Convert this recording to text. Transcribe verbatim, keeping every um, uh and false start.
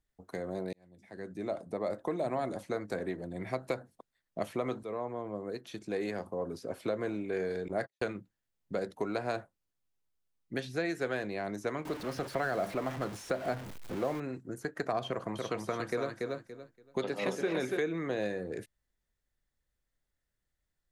وكمان يعني الحاجات دي لا، ده بقت كل انواع الافلام تقريبا يعني. حتى افلام الدراما ما بقتش تلاقيها خالص. افلام ال- الاكشن بقت كلها مش زي زمان. يعني زمان كنت مثلا اتفرج على افلام احمد السقا اللي هو من من سكة عشرة خمستاشر سنة كده، كنت تحس ان الفيلم